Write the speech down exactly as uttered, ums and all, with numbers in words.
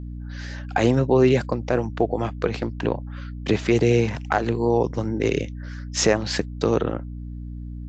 Ahí me podrías contar un poco más, por ejemplo, ¿prefieres algo donde sea un sector